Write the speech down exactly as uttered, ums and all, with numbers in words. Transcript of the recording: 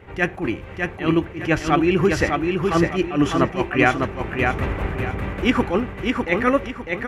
ত্যাগ কৰি তেওঁলোক এতিয়া সামিল হৈছে শান্তি আলোচনা প্ৰক্ৰিয়া প্ৰক্ৰিয়া এইসকল এইসকল একালত